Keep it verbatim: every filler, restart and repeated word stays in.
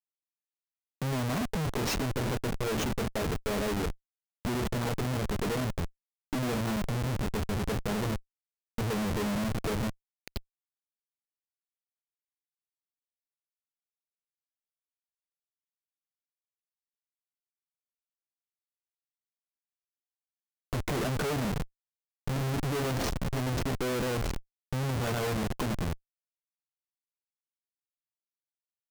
Mamá como que siempre se trató de su padre toda la vida. Yo dije la primera que te levanto. Y mi hermano también se trató de tarde. Desde mi hermano materno. Ok, aunque bueno, yo las siete horas muy rara vez las cumplo.